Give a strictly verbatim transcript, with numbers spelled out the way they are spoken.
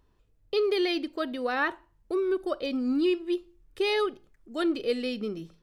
inde leydi Côte d'Ivoire ummi ko e ñiiɓi kewɗi gondi e leydi ndi